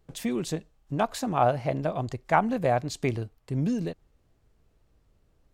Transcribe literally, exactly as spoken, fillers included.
Fortvivlelse nok så meget handler om det gamle verdensbillede, det middelalderlige.